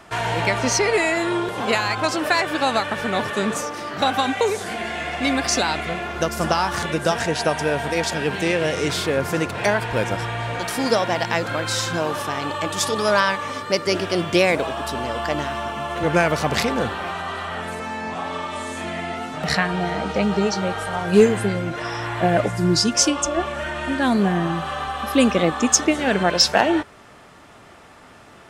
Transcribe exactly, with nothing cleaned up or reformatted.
Ik heb er zin in. Ja, ik was om vijf uur al wakker vanochtend. Gewoon van poep, niet meer geslapen. Dat vandaag de dag is dat we voor het eerst gaan repeteren is, uh, vind ik erg prettig. Dat voelde al bij de uitmarkt zo fijn. En toen stonden we daar met denk ik een derde op het toneel. Kan nagaan. Ik ben blij dat we gaan beginnen. We gaan, uh, ik denk deze week vooral heel veel uh, op de muziek zitten. En dan uh, een flinke repetitieperiode, maar dat is fijn.